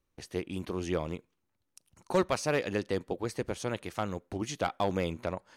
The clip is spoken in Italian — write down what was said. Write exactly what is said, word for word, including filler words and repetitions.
queste intrusioni. Col passare del tempo queste persone che fanno pubblicità aumentano,